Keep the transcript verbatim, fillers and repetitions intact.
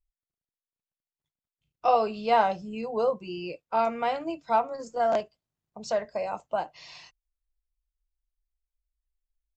Oh yeah, you will be. Um, my only problem is that like I'm sorry to cut you off, but